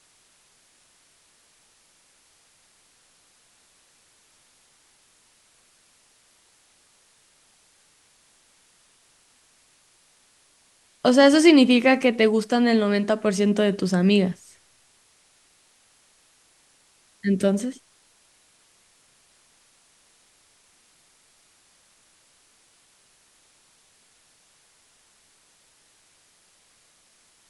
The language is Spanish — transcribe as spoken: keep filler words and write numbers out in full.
O sea, eso significa que te gustan el noventa por ciento de tus amigas. Entonces,